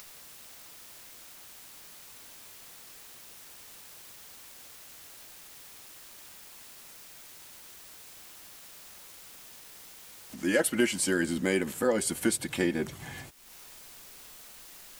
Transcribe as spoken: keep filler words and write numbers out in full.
The Expedition series is made of fairly sophisticated